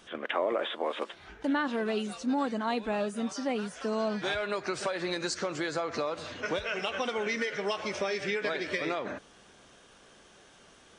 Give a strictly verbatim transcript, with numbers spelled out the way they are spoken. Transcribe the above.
at all, I suppose. The matter raised more than eyebrows in today's Dáil. Bare knuckle fighting in this country is outlawed. Well, we're not going to have a remake of Rocky Five here, Deputy K. No.